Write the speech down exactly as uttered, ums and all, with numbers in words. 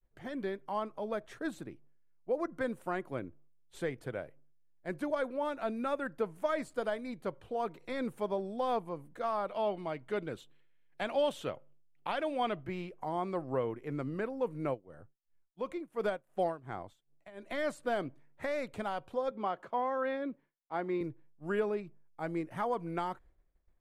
dependent on electricity. What would Ben Franklin say today? And do I want another device that I need to plug in for the love of God? Oh, my goodness. And also, I don't want to be on the road in the middle of nowhere looking for that farmhouse and ask them, hey, can I plug my car in? I mean, really? I mean, how obnoxious